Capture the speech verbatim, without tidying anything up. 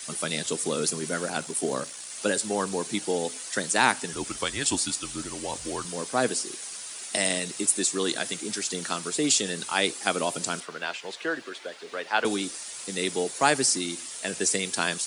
on financial flows than we've ever had before. But as more and more people transact in an open financial system, they're going to want more and more privacy. And it's this really, I think, interesting conversation. And I have it oftentimes from a national security perspective, right? How do we enable privacy and at the same time